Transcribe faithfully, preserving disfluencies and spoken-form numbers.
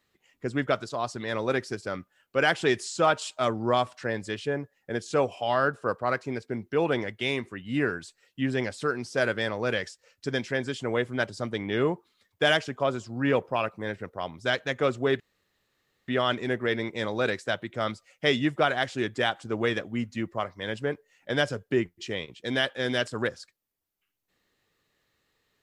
because we've got this awesome analytics system, but actually it's such a rough transition. And it's so hard for a product team that's been building a game for years using a certain set of analytics to then transition away from that to something new. That actually causes real product management problems. That that goes way beyond integrating analytics. That becomes, hey, you've got to actually adapt to the way that we do product management. And that's a big change. And that and that's a risk.